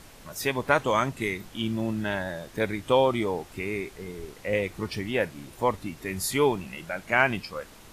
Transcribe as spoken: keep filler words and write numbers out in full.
ma si è votato anche in un eh, territorio che eh, è crocevia di forti tensioni nei Balcani, cioè